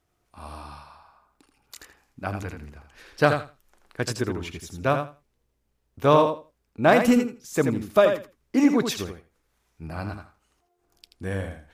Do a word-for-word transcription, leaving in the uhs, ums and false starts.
아, 남다릅니다. 자, 같이 들어보시겠습니다. The 천구백칠십오, 천구백칠십오의 나나. 네,